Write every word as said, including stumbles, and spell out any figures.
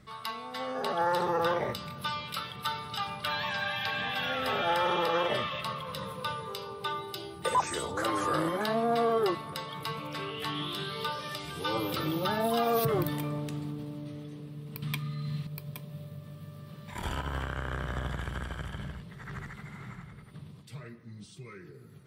Kill confirmed. Titan Slayer.